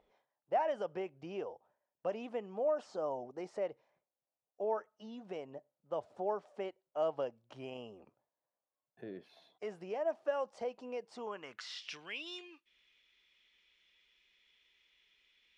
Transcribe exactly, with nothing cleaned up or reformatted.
That is a big deal. But even more so, they said, or even the forfeit of a game. Peace. Is the N F L taking it to an extreme?